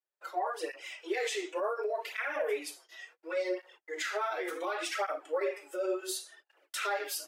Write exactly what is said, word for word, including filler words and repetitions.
carbs in it. And you actually burn more calories when you're trying, your body's trying to break those types